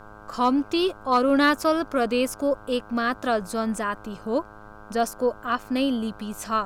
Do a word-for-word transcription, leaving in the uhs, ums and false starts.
खम्ती अरुणाचल प्रदेशको एकमात्र जनजाति हो जसको आफ्नै लिपि छ।